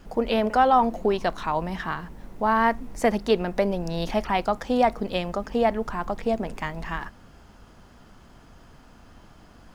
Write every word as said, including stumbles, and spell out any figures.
คุณเอมก็ลองคุยกับเขาไหมคะว่าเศรษฐกิจมันเป็นอย่างนี้ใครๆก็เครียดคุณเอมก็เครียดลูกค้าก็เครียดเหมือนกันค่ะ